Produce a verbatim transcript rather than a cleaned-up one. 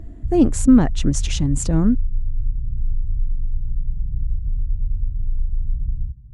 Thanks much, Mister Shenstone.